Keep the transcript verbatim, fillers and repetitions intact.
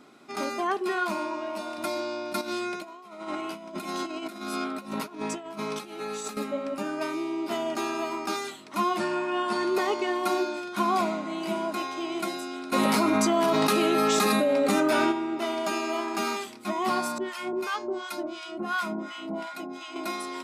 'cause I know it. All the kids want to kick, you better run, better run. How to run my gun. All the other kids want to kick, you better run, better run. Faster than my bullet. All the other kids